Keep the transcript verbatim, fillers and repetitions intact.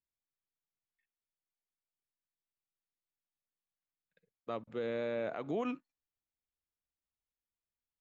طب آه، اقول.